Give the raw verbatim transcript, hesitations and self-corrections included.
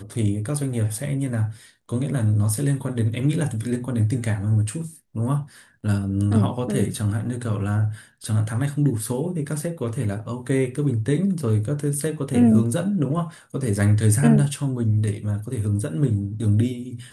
thì các doanh nghiệp sẽ như là, có nghĩa là nó sẽ liên quan đến, em nghĩ là liên quan đến tình cảm hơn một chút, đúng không? Là họ Ừ. có thể Ừ. chẳng hạn như kiểu là chẳng hạn tháng này không đủ số thì các sếp có thể là ok, cứ bình tĩnh, rồi các thế- sếp có thể Ừ. hướng dẫn, đúng không, có thể dành thời gian ra Ừ. cho mình để mà có thể hướng dẫn mình đường đi